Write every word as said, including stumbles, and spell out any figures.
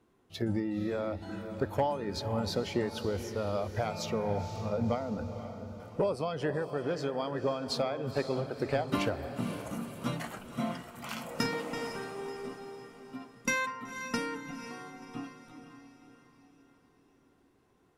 to the, uh, the qualities one associates with uh, a pastoral uh, environment. Well, as long as you're here for a visit, why don't we go on inside and take a look at the cabin shop.